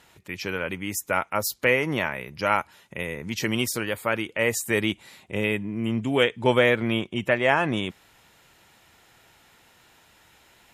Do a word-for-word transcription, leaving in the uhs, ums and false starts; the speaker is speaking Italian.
direttrice della rivista Aspegna e già eh, vice ministro degli affari esteri eh, in due governi italiani.